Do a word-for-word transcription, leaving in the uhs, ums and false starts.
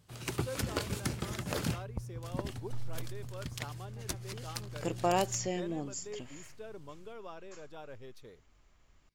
Корпорация монстров.